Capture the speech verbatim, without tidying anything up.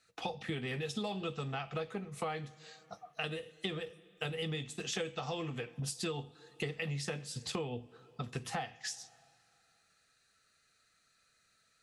popularly, and it's longer than that, but I couldn't find an, an image that showed the whole of it and still gave any sense at all of the text.